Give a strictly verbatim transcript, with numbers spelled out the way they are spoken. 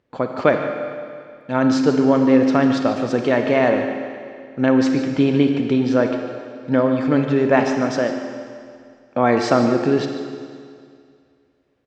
quite quick. And I understood the one day at a time stuff. I was like, yeah, I get it. And I would speak to Dean Leake, and Dean's like, you know, you can only do your best, and that's it. Alright, Sam, you look at this